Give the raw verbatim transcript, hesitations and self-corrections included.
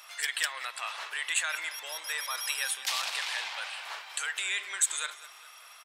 फिर क्या होना था? ब्रिटिश आर्मी बॉम्ब दे मारती है सुल्तान के महल पर। अड़तीस मिनट्स गुजर